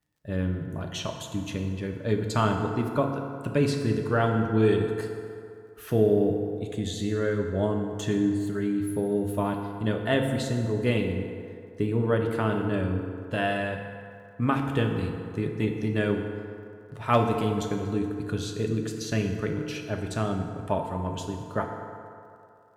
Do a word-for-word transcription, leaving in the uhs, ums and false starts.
Um, like shops do change over, over time, but they've got the, the basically the groundwork for Yakuza zero, one, two, three, four, five, you know, every single game, they already kind of know their map, don't they? They, they, they know how the game is going to look, because it looks the same pretty much every time, apart from obviously the gra